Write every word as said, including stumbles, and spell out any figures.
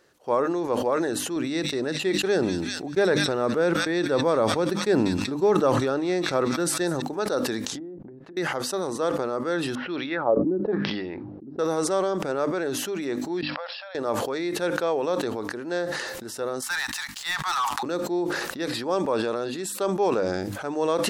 Xwarin û vexwarinên Sûriyê têne çêkirin û gelek penaber pê debara xwe dikin. Li gor daxuyaniyên karbidestên hikûmeta Tirkiyê bêhtirî hevsed hezar penaber ji Sûriyê hatine Tirkiyê. Sed hezaran penaberên Sûriyê ku ji ber şerê navxweyî terka welatê xwe kirine li seranserê Tirkiyê belav bûne ku yek ji wan bajaran jî Stenbolê. Hemwelatiyên